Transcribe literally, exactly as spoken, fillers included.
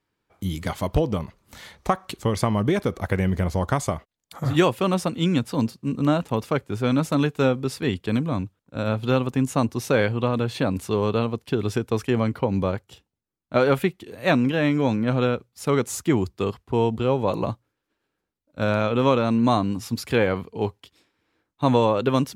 i Gaffa-podden. Tack för samarbetet, Akademikernas A-kassa. Jag får nästan inget sånt näthat faktiskt. Jag är nästan lite besviken ibland. För det hade varit intressant att se hur det hade känts och det hade varit kul att sitta och skriva en comeback. Jag fick en grej en gång. Jag hade sågat skoter på Bråvalla. Och det var det en man som skrev och han var, det var inte